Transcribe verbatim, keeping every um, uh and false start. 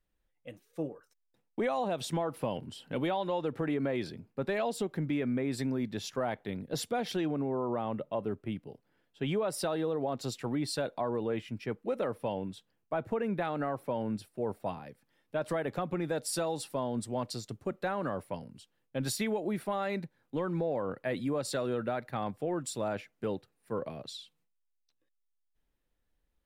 And fourth, we all have smartphones, and we all know they're pretty amazing, but they also can be amazingly distracting, especially when we're around other people. So U S Cellular wants us to reset our relationship with our phones by putting down our phones for five. That's right, a company that sells phones wants us to put down our phones. And to see what we find, learn more at uscellular.com forward slash built for us.